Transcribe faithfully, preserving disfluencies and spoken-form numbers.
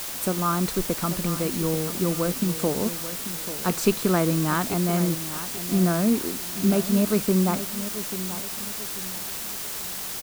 it's aligned with the company that you're you're working for, articulating that, and then, you know, making everything that